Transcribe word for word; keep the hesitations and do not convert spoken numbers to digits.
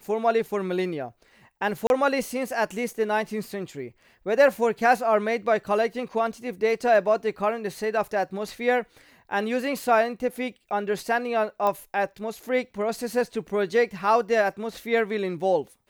formally for millennia, and formally since at least the nineteenth century. Weather forecasts are made by collecting quantitative data about the current state of the atmosphere and using scientific understanding of atmospheric processes to project how the atmosphere will evolve.